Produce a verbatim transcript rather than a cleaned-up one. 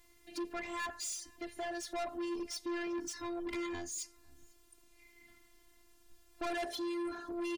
perhaps, if that is what we experience home as. What a few we